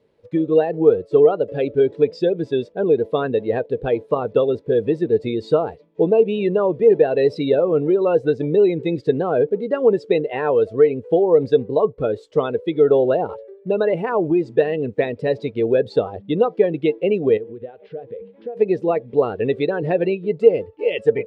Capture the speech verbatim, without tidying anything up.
Google AdWords or other pay-per-click services only to find that you have to pay five dollars per visitor to your site. Or maybe you know a bit about S E O and realize there's a million things to know, but you don't want to spend hours reading forums and blog posts trying to figure it all out. No matter how whiz-bang and fantastic your website, you're not going to get anywhere without traffic. Traffic is like blood, and if you don't have any, you're dead. Yeah, it's a bit